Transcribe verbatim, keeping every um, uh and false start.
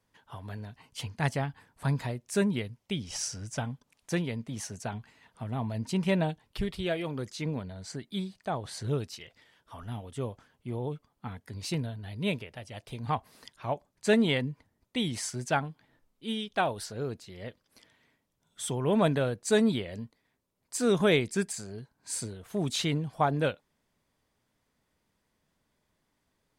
好，我们呢，请大家翻开箴言第十章，箴言第十章。好，那我们今天呢 ，Q T 要用的经文呢是一到十二节。好，那我就由啊耿信呢来念给大家听哈。好，箴言第十章一到十二节，所罗门的箴言：智慧之子使父亲欢乐。